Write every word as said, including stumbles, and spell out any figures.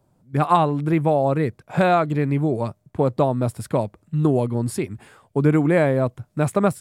Det har aldrig varit högre nivå på ett dammästerskap någonsin. Och det roliga är att nästa